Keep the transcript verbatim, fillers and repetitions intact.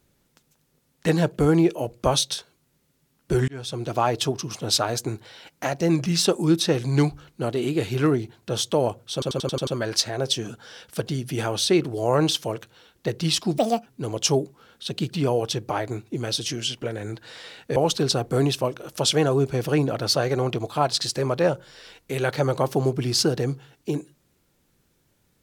Den her Bernie or bust bølge, som der var i to tusind og seksten, er den lige så udtalt nu, når det ikke er Hillary, der står som, som, som, som alternativet. Fordi vi har jo set Warrens folk, da de skulle vælge nummer to, så gik de over til Biden i Massachusetts blandt andet. Forestil sig, at Bernies folk forsvinder ud i periferien, og der så ikke er nogen demokratiske stemmer der, eller kan man godt få mobiliseret dem ind